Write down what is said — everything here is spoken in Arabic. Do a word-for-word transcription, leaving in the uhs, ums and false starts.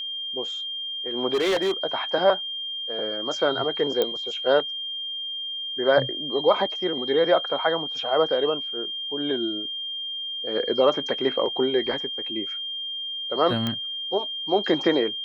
بص، المديريه دي بيبقى تحتها آه، مثلا اماكن زي المستشفيات، بيبقى بيبقى جواها حاجات كتير. المديريه دي اكتر حاجه متشعبه تقريبا في كل ال- آه، ادارات التكليف او كل جهات التكليف. تمام. تمام. مم- ممكن تنقل